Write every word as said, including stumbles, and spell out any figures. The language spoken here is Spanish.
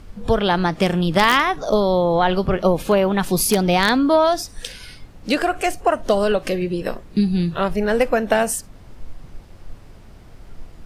por la maternidad o algo por, o fue una fusión de ambos? Yo creo que es por todo lo que he vivido. Uh-huh. A final de cuentas,